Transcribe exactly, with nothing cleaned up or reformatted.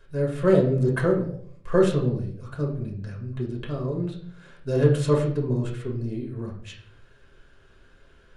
Their friend, the colonel, personally accompanied them to the towns that had suffered the most from the eruption.